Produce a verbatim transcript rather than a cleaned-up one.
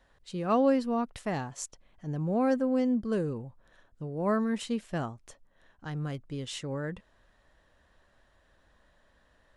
She always walked fast, and the more the wind blew, the warmer she felt, I might be assured.